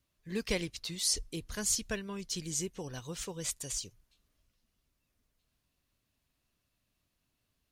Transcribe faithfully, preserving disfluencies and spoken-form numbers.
L'eucalyptus est principalement utilisé pour la reforestation.